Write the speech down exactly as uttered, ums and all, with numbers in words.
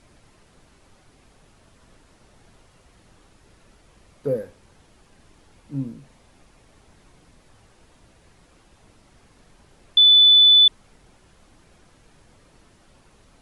对，嗯，